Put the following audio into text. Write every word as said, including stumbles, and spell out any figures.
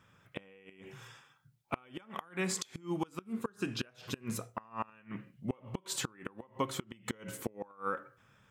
a, a young artist who was looking for suggestions on what books to read or what books would be good for